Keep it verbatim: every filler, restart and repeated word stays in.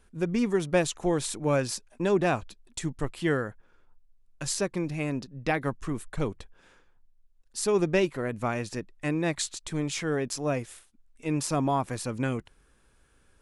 The beaver's best course was, no doubt, to procure a second-hand dagger-proof coat. So the baker advised it, and next to ensure its life in some office of note.